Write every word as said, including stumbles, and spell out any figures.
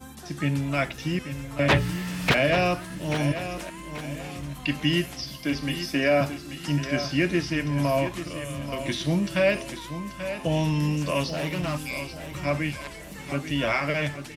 Sie bin aktiv in Geier und ein Gebiet, das mich sehr interessiert, ist eben auch äh, Gesundheit. Und aus eigener Erfahrung habe ich über die Jahre